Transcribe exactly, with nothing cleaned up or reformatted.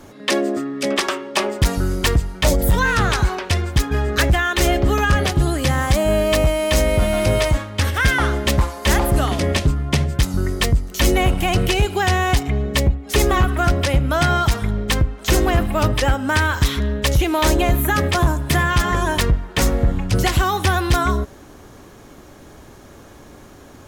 Jehovah Mo.